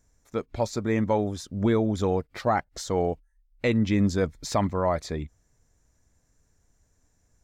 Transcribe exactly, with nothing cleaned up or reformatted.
that possibly involves wheels or tracks or engines of some variety?